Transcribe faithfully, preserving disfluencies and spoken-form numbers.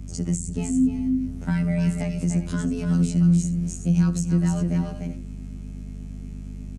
to the skin. Primary effect is upon the emotions. It helps develop it.